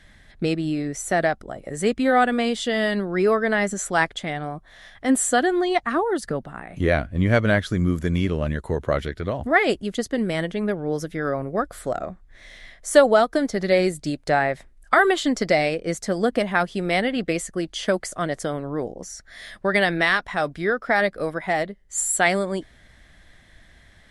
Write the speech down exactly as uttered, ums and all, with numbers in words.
Maybe you set up like a Zapier automation, reorganize a Slack channel, and suddenly hours go by. Yeah, and you haven't actually moved the needle on your core project at all. Right, you've just been managing the rules of your own workflow. So welcome to today's deep dive. Our mission today is to look at how humanity basically chokes on its own rules. We're going to map how bureaucratic overhead silently